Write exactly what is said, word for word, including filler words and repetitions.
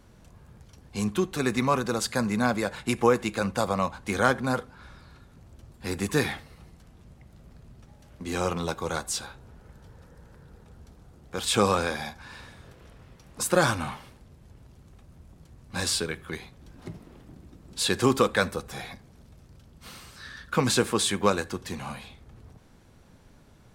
In tutte le dimore della Scandinavia i poeti cantavano di Ragnar e di te, Bjorn la corazza. Perciò è strano essere qui, seduto accanto a te, come se fossi uguale a tutti noi.